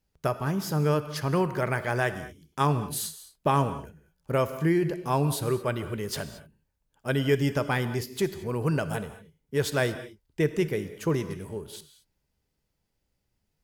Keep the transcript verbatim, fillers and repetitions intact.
तपाईँसँग छनोट गर्नाका लागि अउन्स, पाउन्ड र फ्लुइड अउन्सहरू पनि हुनेछन्, अनि यदि तपाईँ निश्चित हुनुहुन्न भने यसलाई त्यत्तिकै छोडिदिनुहोस्।